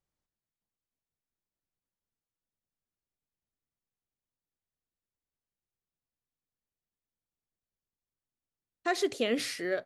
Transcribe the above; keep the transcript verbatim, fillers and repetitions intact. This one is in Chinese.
它是甜食。